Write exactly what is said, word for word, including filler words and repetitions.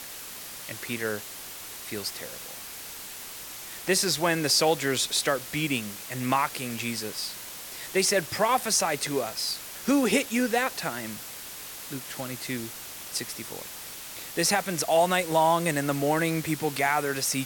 And Peter feels terrible. This is when the soldiers start beating and mocking Jesus. They said, "Prophesy to us. Who hit you that time?" Luke twenty-two sixty-four. This happens all night long, and in the morning people gather to see